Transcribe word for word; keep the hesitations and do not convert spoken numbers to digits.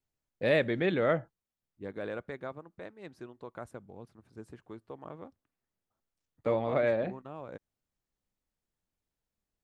É, bem melhor. E a galera pegava no pé mesmo. Se não tocasse a bola, se não fizesse essas coisas, tomava, Então, tomava é. esporro na hora.